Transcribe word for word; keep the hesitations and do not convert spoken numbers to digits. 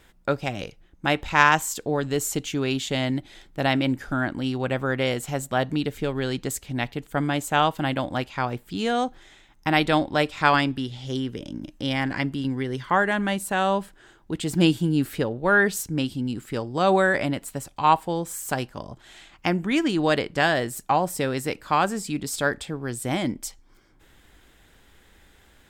okay, my past or this situation that I'm in currently, whatever it is, has led me to feel really disconnected from myself, and I don't like how I feel, and I don't like how I'm behaving, and I'm being really hard on myself, which is making you feel worse, making you feel lower, and it's this awful cycle. And really what it does also is it causes you to start to resent